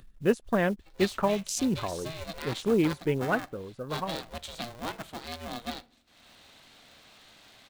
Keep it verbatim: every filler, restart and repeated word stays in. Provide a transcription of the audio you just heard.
This plant is called sea holly, its leaves being like those of the holly.